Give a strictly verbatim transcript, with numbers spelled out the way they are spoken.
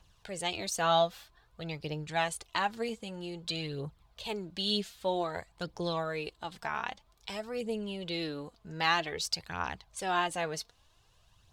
present yourself, when you're getting dressed, everything you do can be for the glory of God. Everything you do matters to God. So as I was